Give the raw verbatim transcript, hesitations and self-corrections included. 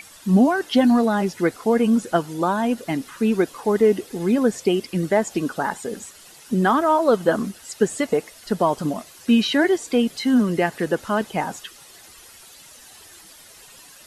More generalized recordings of live and pre-recorded real estate investing classes, not all of them specific to Baltimore. Be sure to stay tuned after the podcast